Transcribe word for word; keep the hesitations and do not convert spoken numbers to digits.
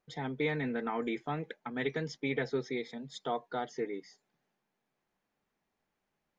Champion in the now-defunct American Speed Association Stock Car Series.